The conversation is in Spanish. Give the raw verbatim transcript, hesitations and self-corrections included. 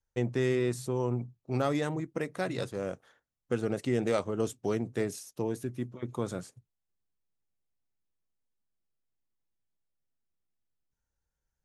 Gente son una vida muy precaria, o sea, personas que viven debajo de los puentes, todo este tipo de cosas.